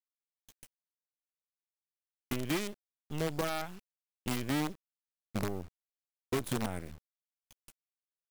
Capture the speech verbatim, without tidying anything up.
iri mụbaa iri bụ otu narị.